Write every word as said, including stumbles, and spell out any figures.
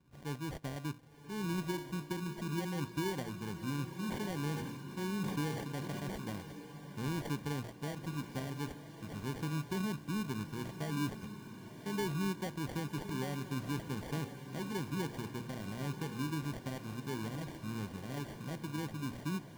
dos estados em nível que permitiria manter a hidrovia em funcionamento sem um terço da capacidade. Com isso, o transporte de cargas precisou ser interrompido no trecho paulista. Com dois mil e quatrocentos quilômetros de extensão, a hidrovia Tietê-Paraná interliga os estados de Goiás, Minas Gerais, Mato Grosso do Sul